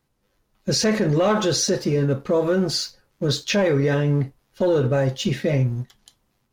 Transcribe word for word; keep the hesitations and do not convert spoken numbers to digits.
The second largest city in the province was Chaoyang, followed by Chifeng.